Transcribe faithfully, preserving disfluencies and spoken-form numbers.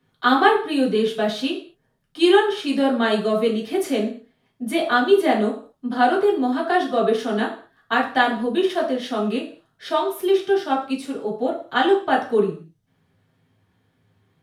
আমার প্রিয় দেশবাসী, কিরণ সিদর মাইগভে লিখেছেন যে আমি যেন ভারতের মহাকাশ গবেষণা আর তার ভবিষ্যতের সঙ্গে সংশ্লিষ্ট সবকিছুর ওপর আলোকপাত করি।